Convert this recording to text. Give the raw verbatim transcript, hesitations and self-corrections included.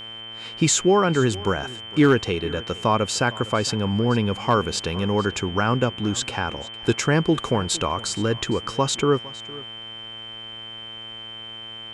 He swore under his breath, irritated at the thought of sacrificing a morning of harvesting in order to round up loose cattle. The trampled cornstalks led to a cluster of